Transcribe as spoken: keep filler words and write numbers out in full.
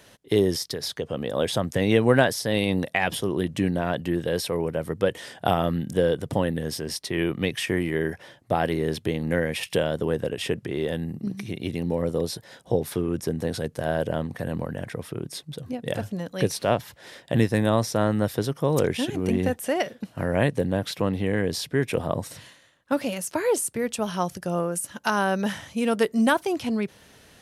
is to skip a meal or something. Yeah, we're not saying absolutely do not do this or whatever, but um, the the point is is to make sure your body is being nourished uh, the way that it should be, and mm-hmm. eating more of those whole foods and things like that, um, kind of more natural foods. So yep, yeah, definitely. Good stuff. Anything else on the physical, or should we? I think we... that's it. All right. The next one here is spiritual health. Okay. As far as spiritual health goes, um, you know, that nothing can replace